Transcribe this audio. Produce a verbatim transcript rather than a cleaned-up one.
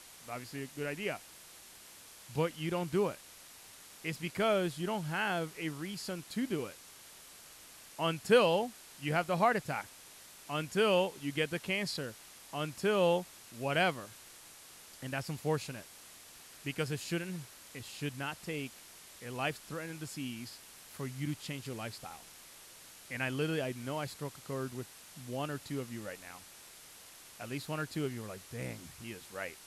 Obviously a good idea. But you don't do it. It's because you don't have a reason to do it. Until you have the heart attack. Until you get the cancer. Until whatever. And that's unfortunate. Because it shouldn't, it should not take a life-threatening disease for you to change your lifestyle. And I literally, I know I struck a chord with one or two of you right now. At least one or two of you are like, dang, he is right.